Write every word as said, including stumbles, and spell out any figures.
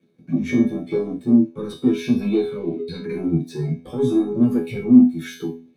pięćdziesiątym piątym po raz pierwszy wyjechał za granicę i poznał nowe kierunki w sztuce.